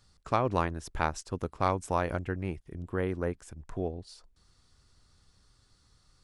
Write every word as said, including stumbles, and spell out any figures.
Cloud line is passed till the clouds lie underneath in gray lakes and pools.